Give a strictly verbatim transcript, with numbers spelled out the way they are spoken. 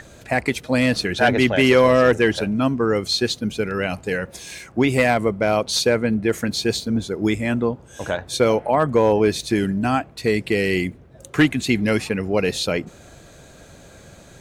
package plants, there's package M B B R, plants. There's okay. a number of systems that are out there. We have about seven different systems that we handle. Okay. So our goal is to not take a preconceived notion of what a site